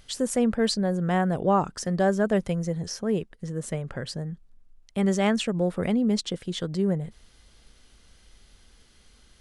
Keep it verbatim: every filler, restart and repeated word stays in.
It's the same person as a man that walks and does other things in his sleep is the same person, and is answerable for any mischief he shall do in it.